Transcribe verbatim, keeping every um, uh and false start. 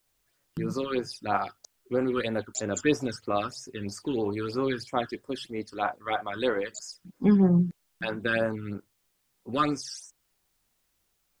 He was always like, when we were in a in a business class in school, he was always trying to push me to like write my lyrics. Mm-hmm. And then once